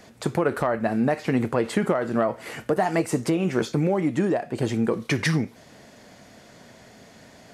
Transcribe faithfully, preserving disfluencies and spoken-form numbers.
to put a card down. Next turn you can play two cards in a row, but that makes it dangerous. The more you do that, because you can go